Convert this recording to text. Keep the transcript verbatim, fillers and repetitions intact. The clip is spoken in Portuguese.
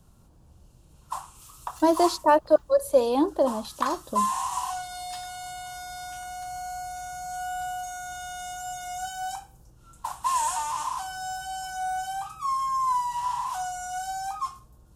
Mas a estátua, você entra na estátua?